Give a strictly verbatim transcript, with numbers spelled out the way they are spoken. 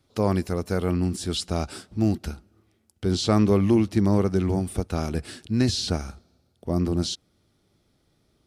Attonita la terra al nunzio sta, muta, pensando all'ultima ora dell'uom fatale, né sa quando una